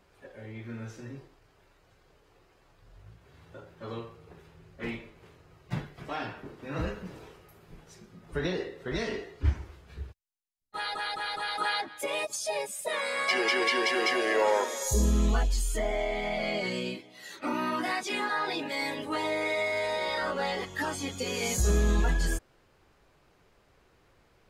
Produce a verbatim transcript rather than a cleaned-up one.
Are you even listening? Hello? Are you? Fine. You know what? Forget it. Forget it. What did she say? What you say? Oh, that you only meant well, well, cause you did. What you say?